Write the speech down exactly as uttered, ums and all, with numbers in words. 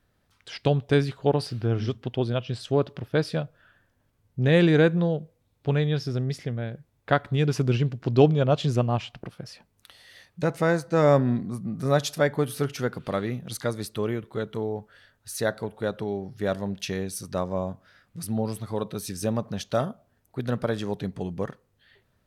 щом тези хора се държат по този начин в своята професия, не е ли редно поне ние да се замислиме как ние да се държим по подобния начин за нашата професия? Да, това е да, да знаеш, че това е което свръхчовека прави. Разказва истории, от което всяка, от която вярвам, че създава възможност на хората да си вземат неща, които да направят живота им по-добър.